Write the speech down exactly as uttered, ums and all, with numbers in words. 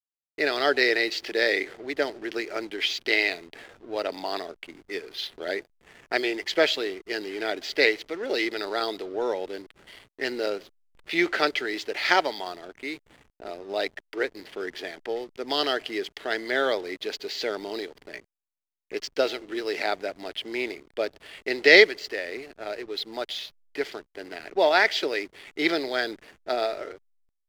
you know, in our day and age today, we don't really understand what a monarchy is, right? I mean, especially in the United States, but really even around the world. And in the few countries that have a monarchy, uh, like Britain, for example, the monarchy is primarily just a ceremonial thing. It doesn't really have that much meaning. But in David's day, uh, it was much different than that. Well, actually, even when uh,